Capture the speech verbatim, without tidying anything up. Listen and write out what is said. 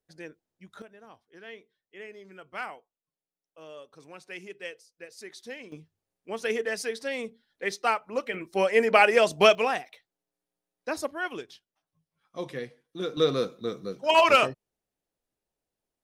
then you cutting it off. It ain't it ain't even about uh because once they hit that that sixteen, once they hit that sixteen, they stop looking for anybody else but black. That's a privilege. Okay. Look, look, look, look, look. Quota. Okay.